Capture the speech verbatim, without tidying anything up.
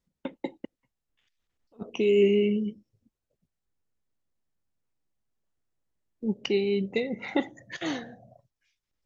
Ok, ok. te-